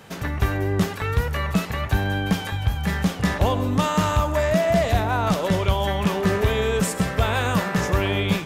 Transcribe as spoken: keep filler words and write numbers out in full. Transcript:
On my